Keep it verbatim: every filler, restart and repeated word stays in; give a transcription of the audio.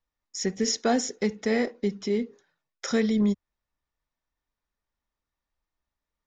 Cet espace était été très limité.